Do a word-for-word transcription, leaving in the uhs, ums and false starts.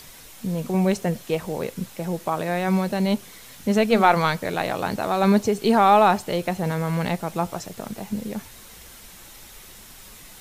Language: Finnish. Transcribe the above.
niin kuin muistan, että kehu, kehu paljon ja muuta, niin, niin sekin varmaan kyllä jollain tavalla. Mutta siis ihan ala-asteikäisenä mä mun ekat lapaset on tehnyt jo.